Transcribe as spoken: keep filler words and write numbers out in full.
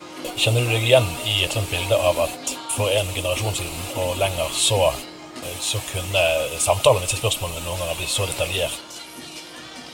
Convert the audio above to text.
Kjenner du deg igjen i et sånt bilde av at for en generasjon siden og lenger så, så kunne samtalen med disse spørsmålene noen ganger bli så detaljert